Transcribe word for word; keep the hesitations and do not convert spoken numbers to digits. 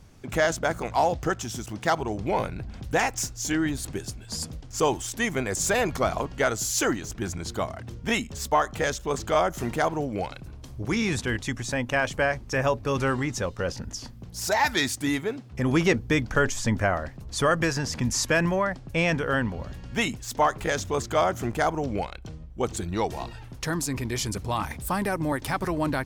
cash back on all purchases with Capital One, that's serious business. So Stephen at SandCloud got a serious business card, the Spark Cash Plus card from Capital One. We used our two percent cash back to help build our retail presence. Savvy, Stephen. And we get big purchasing power, so our business can spend more and earn more. The Spark Cash Plus card from Capital One. What's in your wallet? Terms and conditions apply. Find out more at Capital One dot